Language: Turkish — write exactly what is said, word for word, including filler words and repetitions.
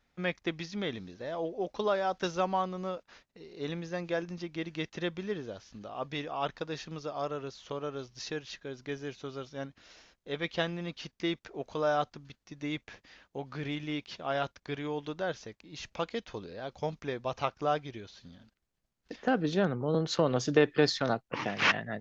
Demek de bizim elimizde. Ya, o okul hayatı zamanını e, elimizden geldiğince geri getirebiliriz aslında. A- Bir arkadaşımızı ararız, sorarız, dışarı çıkarız, gezeriz, tozarız. Yani eve kendini kitleyip okul hayatı bitti deyip o grilik, hayat gri oldu dersek iş paket oluyor ya. Komple bataklığa giriyorsun yani. E, tabii canım onun sonrası depresyon hakikaten yani.